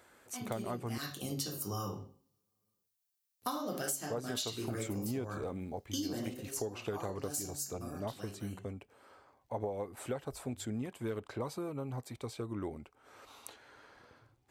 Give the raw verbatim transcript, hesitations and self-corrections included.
and kann getting einfach back nicht. into flow. All of us Ich have weiß nicht, ob much to das be grateful funktioniert, for, ähm, ob ich mir das even if richtig it's a vorgestellt habe, hard dass ihr lesson das to dann learn nachvollziehen lately. könnt. Aber vielleicht hat es funktioniert, wäre klasse, dann hat sich das ja gelohnt.